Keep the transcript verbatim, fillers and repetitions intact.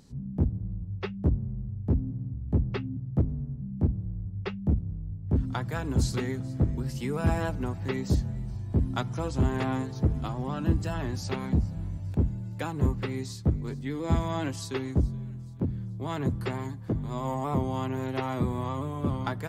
I got no sleep, with you I have no peace. I close my eyes, I wanna die inside. Got no peace, with you I wanna sleep. Wanna cry, oh I wanna die, oh, oh, oh. I got